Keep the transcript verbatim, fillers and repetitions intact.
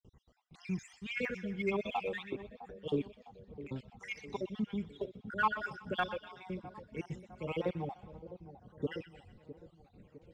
extremo.